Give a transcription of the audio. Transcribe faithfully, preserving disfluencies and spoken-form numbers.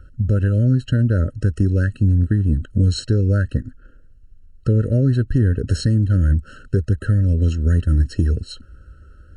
But it always turned out that the lacking ingredient was still lacking, though it always appeared at the same time that the Colonel was right on its heels.